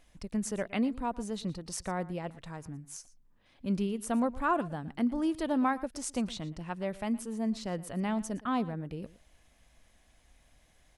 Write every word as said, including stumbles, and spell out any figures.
to consider any proposition to discard the advertisements. Indeed, some were proud of them and believed it a mark of distinction to have their fences and sheds announce an eye remedy